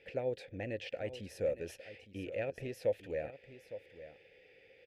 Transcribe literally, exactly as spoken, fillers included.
Cloud Managed I T Service, E R P Software.